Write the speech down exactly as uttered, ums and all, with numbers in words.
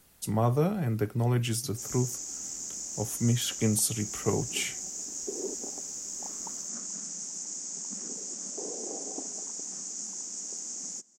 mother and acknowledges the truth of Mishkin's reproach.